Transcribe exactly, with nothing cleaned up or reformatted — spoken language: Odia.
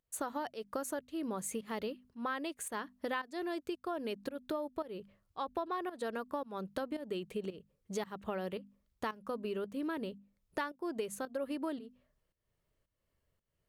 ଶହ ଏକଷଠି ମସିହାରେ ମାନେକ୍‌ଶା ରାଜନୈତିକ ନେତୃତ୍ୱ ଉପରେ ଅପମାନଜନକ ମନ୍ତବ୍ୟ ଦେଇଥିଲେ, ଯାହା ଫଳରେ ତାଙ୍କ ବିରୋଧୀମାନେ ତାଙ୍କୁ ଦେଶଦ୍ରୋହୀ ବୋଲି